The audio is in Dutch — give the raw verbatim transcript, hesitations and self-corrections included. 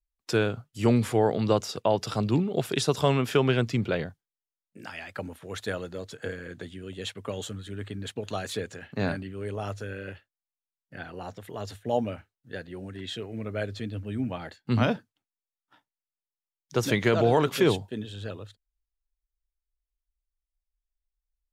te jong voor om dat al te gaan doen? Of is dat gewoon veel meer een teamplayer? Nou ja, ik kan me voorstellen dat, uh, dat je wil Jesper Karlsson natuurlijk in de spotlight zetten. Ja. En die wil je laten, ja, laten, laten vlammen. Ja, die jongen die is om en nabij de twintig miljoen waard. Mm-hmm. Huh? Dat vind nee, ik uh, behoorlijk dat, veel. Dat vinden ze zelf.